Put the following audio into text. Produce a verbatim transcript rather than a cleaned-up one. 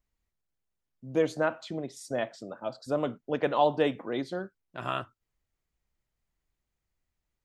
there's not too many snacks in the house because I'm a like an all day grazer. Uh huh.